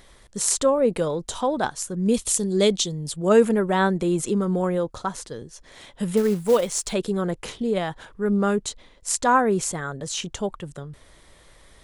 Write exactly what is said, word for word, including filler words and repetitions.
The story girl told us the myths and legends woven around these immemorial clusters, her very voice taking on a clear, remote, starry sound as she talked of them.